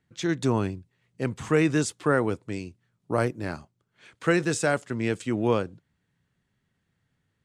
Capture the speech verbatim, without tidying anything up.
what you're doing and pray this prayer with me right now. Pray this after me if you would.